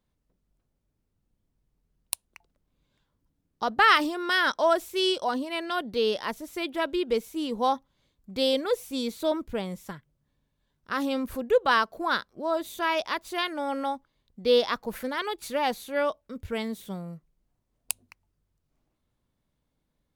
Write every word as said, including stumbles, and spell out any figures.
Ɔbaahemaa a ɔresi ɔhene no de asesegya bi besii hɔ de no sii so mprɛnsa. Ahemfo dubaako a wɔresuae akyerɛ no no de akofena no kyerɛɛ soro mprɛnson.